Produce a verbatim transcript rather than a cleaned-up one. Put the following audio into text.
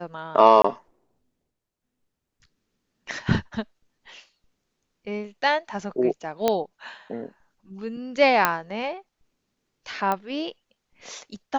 잖아. 어, 일단 다섯 오, 글자고, 음, 문제 안에 답이